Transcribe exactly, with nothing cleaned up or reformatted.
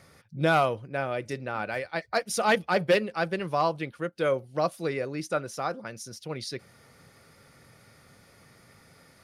No, no, I did not. I, I, I so I've, I've been, I've been involved in crypto roughly, at least on the sidelines, since twenty sixteen.